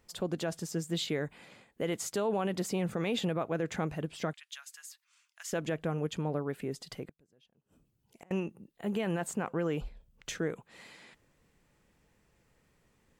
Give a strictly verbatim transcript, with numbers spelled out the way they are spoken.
told the justices this year that it still wanted to see information about whether Trump had obstructed justice, a subject on which Mueller refused to take a position. And again, that's not really true.